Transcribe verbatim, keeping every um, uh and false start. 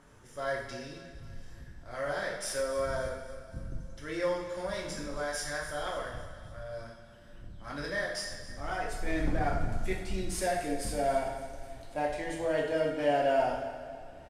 five D. All right, so uh, three old coins in the last half hour. Uh, on to the next. All right, it's been about fifteen seconds. Uh, in fact, here's where I dug that uh,